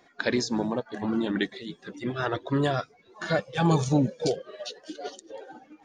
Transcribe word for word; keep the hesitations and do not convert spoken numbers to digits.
Charizma, umuraperi w'umunyamerika yitabye Imana ku myaka y'amavuko.